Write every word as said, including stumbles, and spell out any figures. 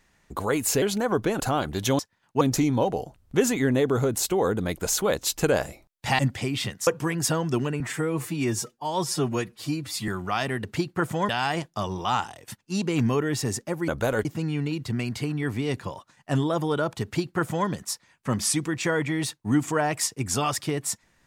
Great sales. There's never been a time to join T-Mobile. Visit your neighborhood store to make the switch today. And patience. What brings home the winning trophy is also what keeps your rider to peak performance alive. eBay Motors has every a better thing you need to maintain your vehicle and level it up to peak performance. From superchargers, roof racks, exhaust kits.